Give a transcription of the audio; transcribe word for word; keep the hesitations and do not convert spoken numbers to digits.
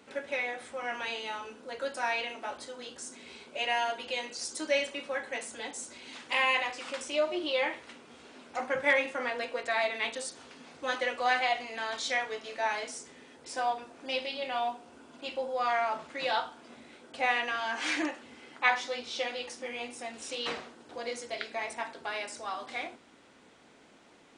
Prepare for my um, liquid diet in about two weeks. It uh, begins two days before Christmas, and as you can see over here, I'm preparing for my liquid diet, and I just wanted to go ahead and uh, share with you guys. So maybe, you know, people who are uh, pre-up can uh, actually share the experience and see what is it that you guys have to buy as well, okay?